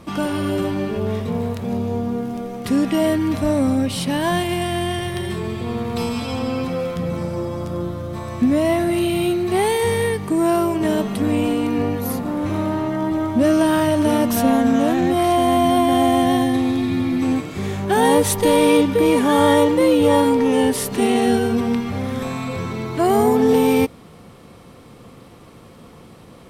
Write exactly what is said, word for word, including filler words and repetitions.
To Denvershire, marrying their grown-up dreams, the lilacs and the men. I stayed behind the youngest still, only